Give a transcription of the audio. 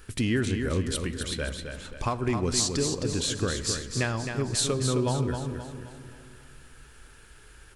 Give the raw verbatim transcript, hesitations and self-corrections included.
Fifty years ago, the speaker said, poverty was still a disgrace. Now it was so no longer.